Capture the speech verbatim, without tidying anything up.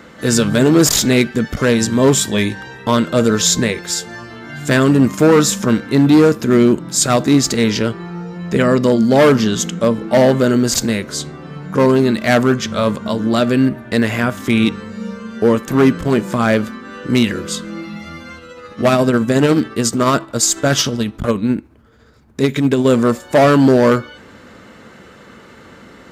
is a venomous snake that preys mostly on other snakes. Found in forests from India through Southeast Asia, they are the largest of all venomous snakes, growing an average of eleven and a half feet or three point five meters. While their venom is not especially potent, they can deliver far more